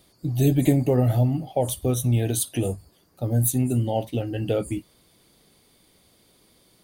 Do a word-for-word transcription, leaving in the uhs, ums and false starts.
They became Tottenham Hotspur's nearest club, commencing the North London derby.